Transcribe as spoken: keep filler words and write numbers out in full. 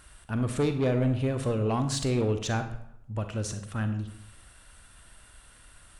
I'm afraid we are in here for a long stay, old chap, Butler said finally.